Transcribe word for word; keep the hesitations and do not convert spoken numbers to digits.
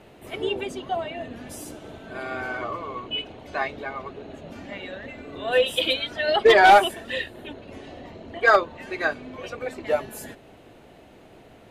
Eh, di busy ka ngayon. Ah, uh, oo. May time lang ako dun. Ayun. Uy, issue. Hindi ah. Ikaw, teka. Nasa pala si Jams?